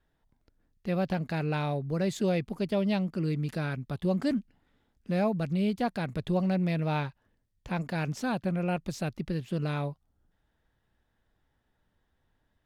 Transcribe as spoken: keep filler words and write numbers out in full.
แต่ว่าทางการลาวบ่ได้ช่วยพวกเขาเจ้ายังก็เลยมีการประท้วงขึ้นแล้วบัดนี้จากการประท้วงนั้นแม่นว่าทางการสาธารณรัฐประชาธิปไตยประชาชนลาว